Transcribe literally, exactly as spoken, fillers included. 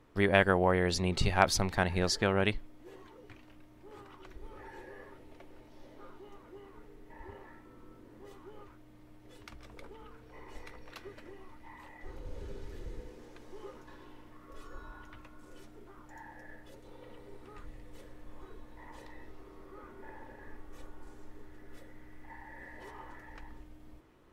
Every aggro warriors need to have some kind of heal skill ready.